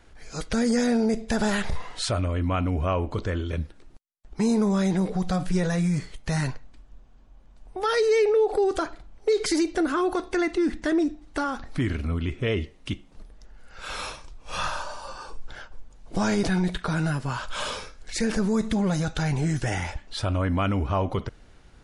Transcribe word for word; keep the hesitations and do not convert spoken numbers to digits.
Jotain jännittävää, sanoi Manu haukotellen. Minua ei nukuta vielä yhtään. Vai ei nukuta? Miksi sitten haukottelet yhtä mittaa? Virnuili Heikki. Vaihda nyt kanavaa. Sieltä voi tulla jotain hyvää, sanoi Manu haukotellen.